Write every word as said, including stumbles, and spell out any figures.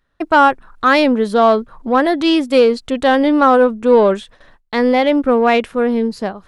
Part, I am resolved one of these days to turn him out of doors and let him provide for himself.